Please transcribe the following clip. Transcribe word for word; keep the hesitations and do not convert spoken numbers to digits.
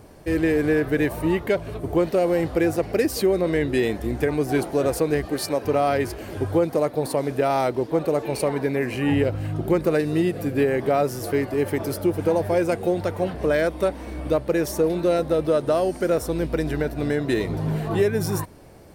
Ele, ele verifica o quanto a empresa pressiona o meio ambiente, em termos de exploração de recursos naturais, o quanto ela consome de água, o quanto ela consome de energia, o quanto ela emite de gases de efeito estufa. Então ela faz a conta completa da pressão da, da, da, da operação do empreendimento no meio ambiente. E eles